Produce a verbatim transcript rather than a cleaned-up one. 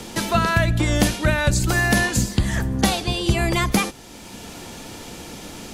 If I get restless,